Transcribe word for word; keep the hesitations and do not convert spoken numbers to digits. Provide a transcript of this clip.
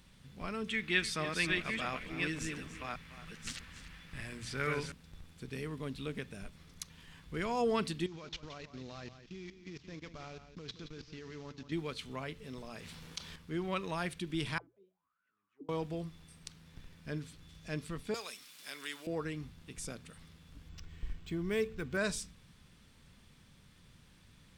Why don't you give something about wisdom? And so today we're going to look at that. We all want to do what's right in life. You, you think about it, most of us here, we want to do what's right in life. We want life to be happy, enjoyable, and, and fulfilling, and rewarding, et cetera. To make the best